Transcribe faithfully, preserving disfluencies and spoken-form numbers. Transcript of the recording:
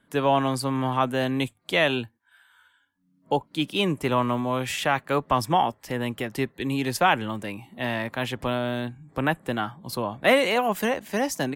det var någon som hade en nyckel och gick in till honom och käkade upp hans mat helt enkelt. Typ en hyresvärd eller någonting. Eh, kanske på, på nätterna och så. Eh, ja, för, förresten.